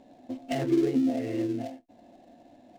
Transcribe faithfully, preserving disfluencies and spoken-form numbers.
every man